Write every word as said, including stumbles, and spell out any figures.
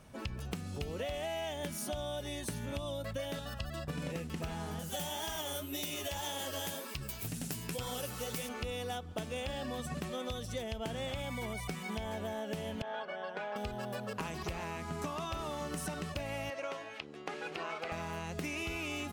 Por eso disfruten de cada mirada, porque el día en que la paguemos no nos llevaremos nada de nada. Allá con San Pedro